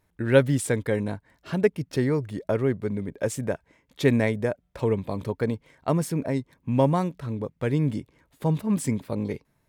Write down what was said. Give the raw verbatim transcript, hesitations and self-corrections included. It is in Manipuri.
ꯔꯕꯤ ꯁꯪꯀꯔꯅ ꯍꯟꯗꯛꯀꯤ ꯆꯌꯣꯜꯒꯤ ꯑꯔꯣꯏꯕ ꯅꯨꯃꯤꯠ ꯑꯁꯤꯗ ꯆꯦꯟꯅꯥꯏꯗ ꯊꯧꯔꯝ ꯄꯥꯡꯊꯣꯛꯀꯅꯤ, ꯑꯃꯁꯨꯡ ꯑꯩ ꯃꯃꯥꯡ ꯊꯪꯕ ꯄꯔꯤꯡꯒꯤ ꯐꯝꯐꯝꯁꯤꯡ ꯐꯪꯂꯦ꯫